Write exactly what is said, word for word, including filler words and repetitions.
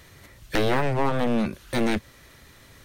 A young woman in a